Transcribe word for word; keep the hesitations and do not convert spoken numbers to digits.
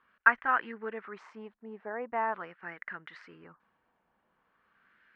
I thought you would have received me very badly if I had come to see you.